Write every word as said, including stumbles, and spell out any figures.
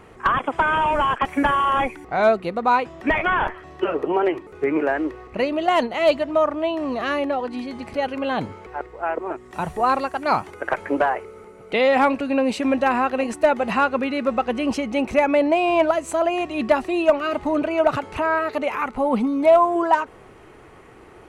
អាចសើឡាខាត់ដែរអូខេ bye bye ណែណា Good morning Rimilan Rimilan eh good morning ai no ka ji di kriat Rimilan Arfuar ma Arfuar la kat no kat kendai te hang tu nang shimenta ha ka ni step bat ha ka bi di ba ka jing shi jing kriat men ni lai solid i dafi yong Arpun riu la khat phra ka di Arpu nyu lak